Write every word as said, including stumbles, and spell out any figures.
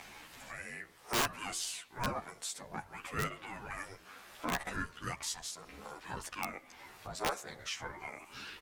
the obvious relevance to what we try to do with our complex system of healthcare, as I think is from the